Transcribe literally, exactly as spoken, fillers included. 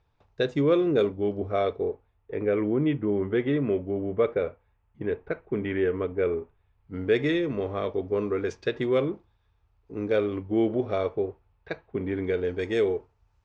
tatiwal ngal goobu haako e ngal woni dow mbege mo goobu baka ina takkondiri e maggal. Mbege mo haako gonɗo les tatiwal ngal goobu haako takkondirngal e mbege o.